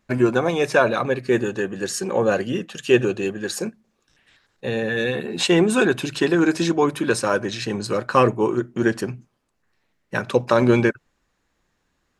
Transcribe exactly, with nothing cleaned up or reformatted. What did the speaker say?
vergi ödemen yeterli. Amerika'ya da ödeyebilirsin o vergiyi. Türkiye'de ödeyebilirsin. Ee, şeyimiz öyle. Türkiye ile üretici boyutuyla sadece şeyimiz var. Kargo, ü- üretim. Yani toptan gönder.